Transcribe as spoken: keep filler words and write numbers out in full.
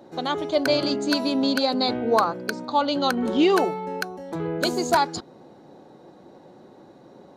Pan African Daily T V Media Network is calling on you. This is our time.